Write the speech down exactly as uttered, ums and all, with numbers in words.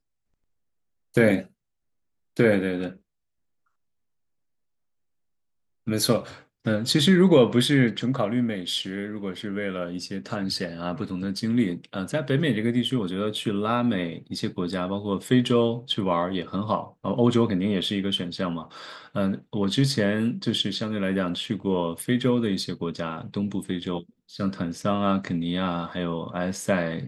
对对对对。没错，嗯，其实如果不是纯考虑美食，如果是为了一些探险啊、不同的经历，呃，在北美这个地区，我觉得去拉美一些国家，包括非洲去玩儿也很好，呃，欧洲肯定也是一个选项嘛。嗯，我之前就是相对来讲去过非洲的一些国家，东部非洲，像坦桑啊、肯尼亚，还有埃塞